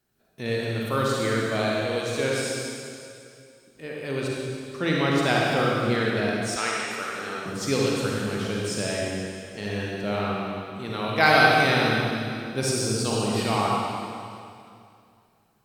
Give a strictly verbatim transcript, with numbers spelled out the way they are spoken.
in the first year, but it was just, it, it was pretty much that third year that signed it for him, sealed it for him, I should say. And, um, you know, a guy like him, this is his only shot.